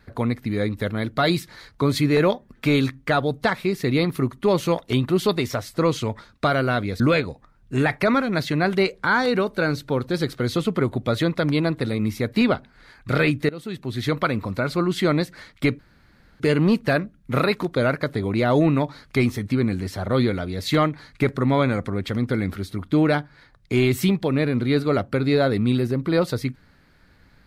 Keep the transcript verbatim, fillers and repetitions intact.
conectividad interna del país. Consideró que el cabotaje sería infructuoso e incluso desastroso para la aviación. Luego, la Cámara Nacional de Aerotransportes expresó su preocupación también ante la iniciativa. Reiteró su disposición para encontrar soluciones que permitan recuperar categoría uno, que incentiven el desarrollo de la aviación, que promuevan el aprovechamiento de la infraestructura, eh, sin poner en riesgo la pérdida de miles de empleos, así